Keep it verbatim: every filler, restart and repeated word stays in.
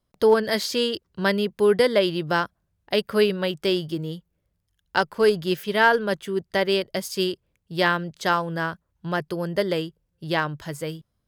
Tone ꯑꯁꯤ ꯃꯅꯤꯄꯨꯔꯗ ꯂꯩꯔꯤꯕ ꯑꯩꯈꯣꯏ ꯃꯩꯇꯩꯒꯤꯅꯤ, ꯑꯈꯣꯏꯒꯤ ꯐꯤꯔꯥꯜ ꯃꯆꯨ ꯇꯔꯦꯠ ꯑꯁꯤ ꯌꯥꯝ ꯆꯥꯎꯅ ꯃꯇꯣꯟꯗ ꯂꯩ, ꯌꯥꯝ ꯐꯖꯩ꯫